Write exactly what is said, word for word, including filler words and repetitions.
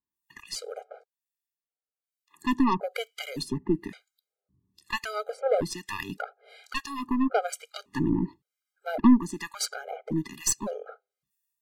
Katoako ketteryys ja kyky? Katoako sileys ja taika? Katoako vakavasti ottaminen? Vai onko sitä koskaan ehtinyt edes olla?